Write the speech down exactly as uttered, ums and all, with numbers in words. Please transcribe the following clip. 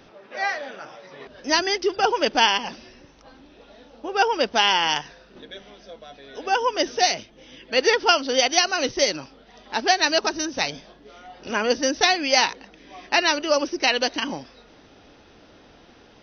Nyame nti ube hu me pa. Ube hu me pa. Ube hu me se. Me dey form so ya dey ama me se no. Afa na me kwasensan. Na me sensan wi a. Ana me dey wo musika re beka ho.